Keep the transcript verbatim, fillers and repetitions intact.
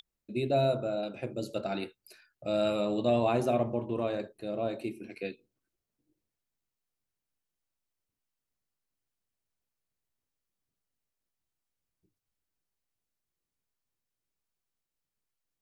جديدة ب- بحب أثبت عليها. آه، وده وعايز أعرف برضو رأيك رأيك إيه في الحكاية دي؟